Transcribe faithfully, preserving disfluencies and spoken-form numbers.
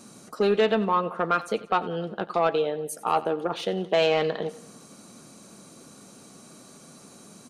Included among chromatic button accordions are the Russian bayan and